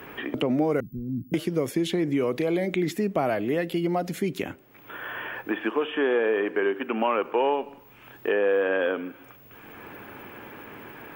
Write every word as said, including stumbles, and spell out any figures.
Το ΜΟΡΕ έχει δοθεί σε ιδιώτη, αλλά είναι κλειστή η παραλία και γεμάτη φύκια. Δυστυχώς η περιοχή του Μόνρεπο ε,